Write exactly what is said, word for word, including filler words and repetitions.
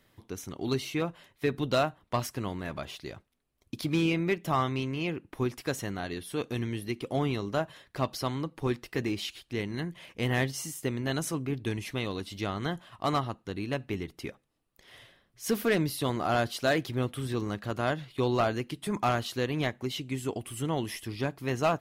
noktasına ulaşıyor ve bu da baskın olmaya başlıyor. iki bin yirmi bir tahmini politika senaryosu önümüzdeki on yılda kapsamlı politika değişikliklerinin enerji sisteminde nasıl bir dönüşme yol açacağını ana hatlarıyla belirtiyor. Sıfır emisyonlu araçlar iki bin otuz yılına kadar yollardaki tüm araçların yaklaşık yüzde otuzunu oluşturacak ve zaten